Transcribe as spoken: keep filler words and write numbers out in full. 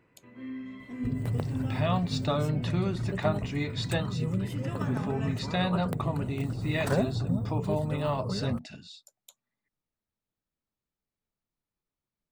Poundstone tours the country extensively, performing stand-up comedy in theatres and performing arts centres.